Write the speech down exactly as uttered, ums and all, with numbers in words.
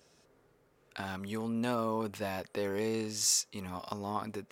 um, you'll know that there is, you know, along that